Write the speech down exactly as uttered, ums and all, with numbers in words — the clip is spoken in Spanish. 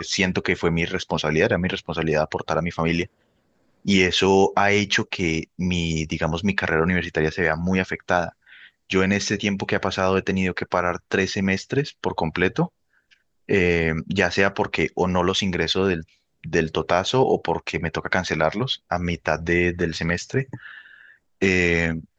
siento que fue mi responsabilidad, era mi responsabilidad aportar a mi familia. Y eso ha hecho que mi, digamos, mi carrera universitaria se vea muy afectada. Yo en este tiempo que ha pasado he tenido que parar tres semestres por completo, eh, ya sea porque o no los ingreso del, del totazo o porque me toca cancelarlos a mitad de- del semestre. Eh,